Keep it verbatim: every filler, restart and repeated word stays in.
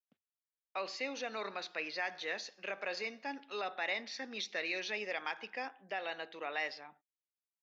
Els seus enormes paisatges representen l'aparença misteriosa i dramàtica de la naturalesa.